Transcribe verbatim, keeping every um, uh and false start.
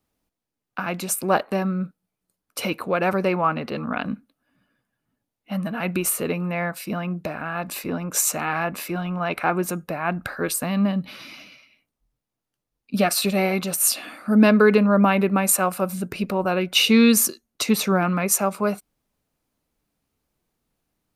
I just let them take whatever they wanted and run. And then I'd be sitting there feeling bad, feeling sad, feeling like I was a bad person. And yesterday I just remembered and reminded myself of the people that I choose to surround myself with.